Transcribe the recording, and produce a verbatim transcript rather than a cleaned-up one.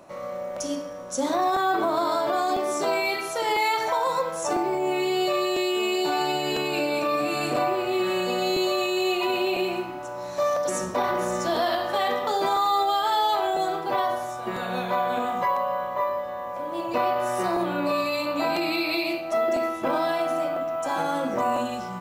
Die Dämon und zieht sich und zieht. Das Fenster wird blauer und größer. Von Minute zu Minute und die Freude sinkt allein.